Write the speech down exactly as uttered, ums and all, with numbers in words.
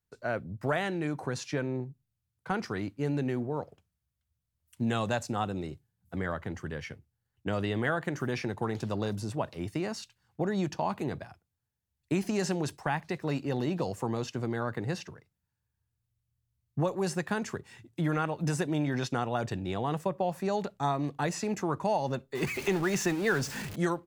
a brand new Christian country in the New World. No, that's not in the American tradition. No, the American tradition, according to the libs, is what? Atheist? What are you talking about? Atheism was practically illegal for most of American history. What was the country? You're not. Does it mean you're just not allowed to kneel on a football field? Um, I seem to recall that in recent years, you're